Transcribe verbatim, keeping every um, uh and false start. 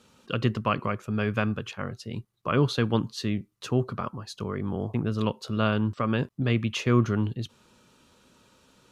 I did the bike ride for Movember charity, but I also want to talk about my story more. I think there's a lot to learn from it. Maybe children is